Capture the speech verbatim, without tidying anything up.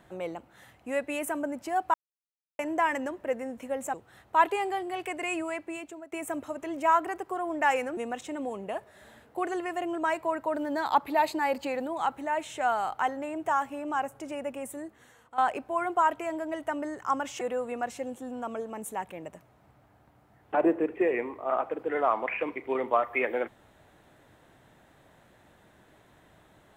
സമ്മേളനം U A P A സംബന്ധിച്ച് എന്താണെന്നും പ്രതിനിധികൾ party അംഗങ്ങൾക്കെതിരെ U A P A ചുമത്തിയ സംഭവത്തിൽ ജാഗ്രത കുറവുണ്ടായെന്നും വിമർശനമുണ്ട്. കൂടുതൽ വിവരങ്ങളുമായി കോഴിക്കോട് നിന്ന് അഭിലാഷ് നായർ ചേരുന്നു. അഭിലാഷ്, അൽനയും താഹയും അറസ്റ്റ് ചെയ്ത കേസിൽ ഇപ്പോഴും പാർട്ടി അംഗങ്ങൾ തമ്മിൽ അമർഷ ഒരു വിമർശനത്തിൽ നിന്ന് നമ്മൾ മനസ്സിലാക്കേണ്ടത്. അതെ, തീർച്ചയായും അത്തരത്തിലുള്ള അമർഷം ഇപ്പോഴും പാർട്ടി അംഗങ്ങൾ